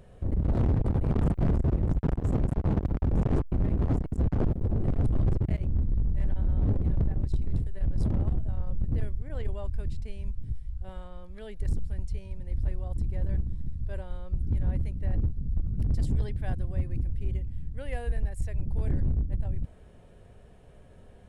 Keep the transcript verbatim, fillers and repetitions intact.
well-coached team, um, really disciplined team, and they play well together. But um, you know, I think that just really proud of the way we competed. Really, other than that second quarter, I thought we.